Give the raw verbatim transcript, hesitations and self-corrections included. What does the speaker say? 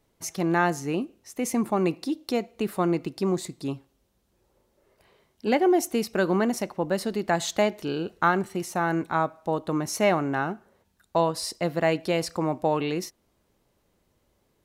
σκενάζει στη συμφωνική και τη φωνητική μουσική. Λέγαμε στις προηγούμενες εκπομπές ότι τα Shtetl άνθησαν από το Μεσαίωνα ως εβραϊκές κομμοπόλεις